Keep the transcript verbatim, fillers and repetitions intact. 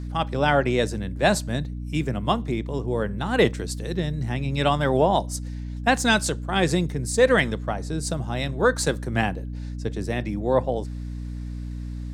popularity as an investment, even among people who are not interested in hanging it on their walls. That's not surprising considering the prices some high-end works have commanded, such as Andy Warhol's